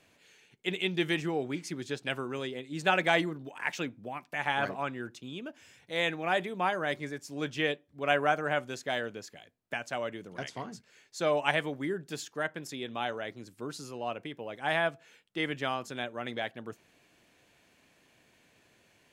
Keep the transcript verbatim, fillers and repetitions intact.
in individual weeks, he was just never really, he's not a guy you would actually want to have right. on your team. And when I do my rankings, it's legit, would I rather have this guy or this guy? That's how I do the rankings. That's fine. So I have a weird discrepancy in my rankings versus a lot of people. Like I have David Johnson at running back number three.